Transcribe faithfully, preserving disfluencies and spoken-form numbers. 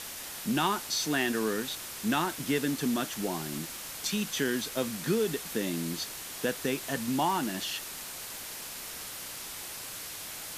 not slanderers, not given to much wine, teachers of good things, that they admonish